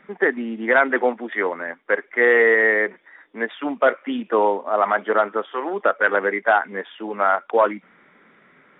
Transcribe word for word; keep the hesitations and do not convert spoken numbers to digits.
Di, di grande confusione, perché nessun partito ha la maggioranza assoluta, per la verità nessuna coalizione